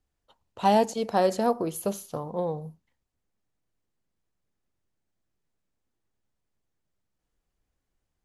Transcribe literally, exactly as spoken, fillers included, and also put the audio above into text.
봐야지, 봐야지 하고 있었어. 어.